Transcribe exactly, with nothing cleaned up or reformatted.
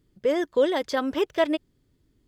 बिलकुल अचंभित करने